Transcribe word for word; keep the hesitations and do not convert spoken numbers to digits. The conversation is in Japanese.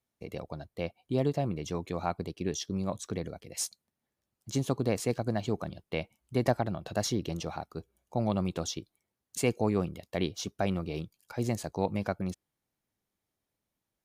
で行って、リアルタイムで状況を把握できる仕組みを作れるわけです。迅速で正確な評価によって、データからの正しい現状把握、今後の見通し、成功要因であったり、失敗の原因、改善策を明確に